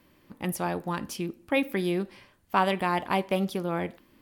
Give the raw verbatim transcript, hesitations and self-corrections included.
And so I want to pray for you. Father God, I thank you, Lord,